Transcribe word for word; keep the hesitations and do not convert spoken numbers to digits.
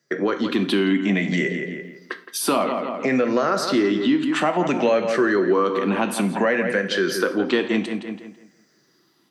what you can do in a year. So, in the last year, you've traveled the globe through your work and had some great adventures that we'll get into.